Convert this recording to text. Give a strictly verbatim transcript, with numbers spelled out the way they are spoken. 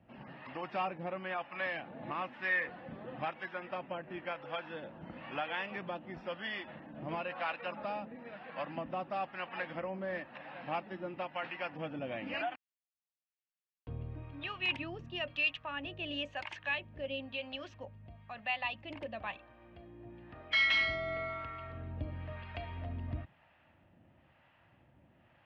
दो चार घर में अपने हाथ से भारतीय जनता पार्टी का ध्वज लगाएंगे। बाकी सभी हमारे कार्यकर्ता और मतदाता अपने अपने घरों में भारतीय जनता पार्टी का ध्वज लगाएंगे। न्यू वीडियोस की अपडेट पाने के लिए सब्सक्राइब करें इंडियन न्यूज को और बेल आइकन को दबाएं।